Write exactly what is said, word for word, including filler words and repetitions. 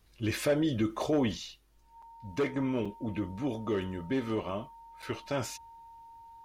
Les familles de Croÿ, d'Egmont ou de Bourgogne-Beveren furent ainsi